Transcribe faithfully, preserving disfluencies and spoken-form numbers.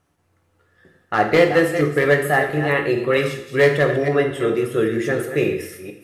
I did this to prevent sacking and encourage greater movement through the solution space.